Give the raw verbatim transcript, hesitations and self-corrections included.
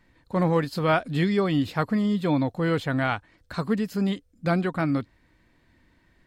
この法律は従業員ひゃくにん以上の雇用者が確実に男女間の